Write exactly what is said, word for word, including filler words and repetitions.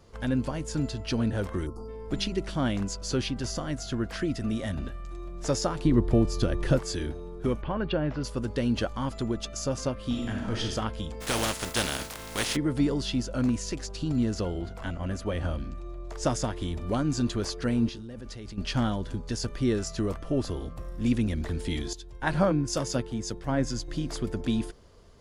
and invites him to join her group, but she declines, so she decides to retreat in the end. Sasaki reports to Akutsu, who apologizes for the danger, after which Sasaki and Hoshizaki go out for dinner, where she reveals she's only sixteen years old and on his way home. Sasaki runs into a strange levitating child who disappears through a portal, leaving him confused. At home, Sasaki surprises Peets with the beef